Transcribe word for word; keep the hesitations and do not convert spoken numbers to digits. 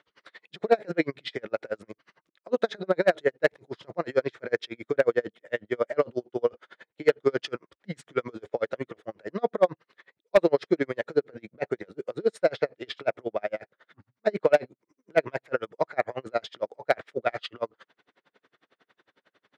És akkor elkezd megint kísérletezni. Adott esetben meg lehet, hogy egy technikusnak van egy olyan ismeretségi köre, hogy egy, egy eladótól kér kölcsön tíz különböző fajta mikrofont egy napra, azonos körülmények között pedig megköti az összeset, és lepróbálják. Melyik a leg, legmegfelelőbb, akár hangzásilag, akár fogásilag.